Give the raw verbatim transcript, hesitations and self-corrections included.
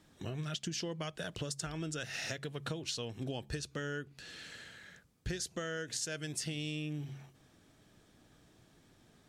I'm not too sure about that. Plus, Tomlin's a heck of a coach. So I'm going Pittsburgh. Pittsburgh seventeen.